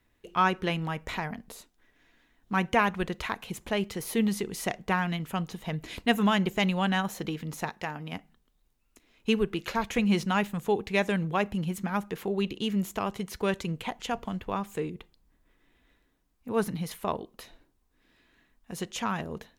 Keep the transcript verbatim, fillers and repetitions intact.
I blame my parents. My dad would attack his plate as soon as it was set down in front of him, never mind if anyone else had even sat down yet. He would be clattering his knife and fork together and wiping his mouth before we'd even started squirting ketchup onto our food. It wasn't his fault. As a child,